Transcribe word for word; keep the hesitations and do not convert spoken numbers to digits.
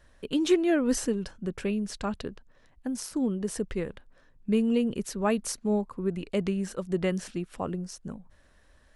The engineer whistled, the train started, and soon disappeared, mingling its white smoke with the eddies of the densely falling snow.